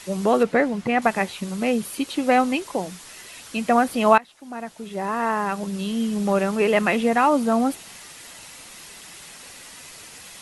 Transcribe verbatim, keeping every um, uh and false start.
Um bolo, eu pergunto, tem abacaxi no meio? Se tiver, eu nem como. Então, assim, eu acho que o maracujá, o ninho, o morango, ele é mais geralzão, assim.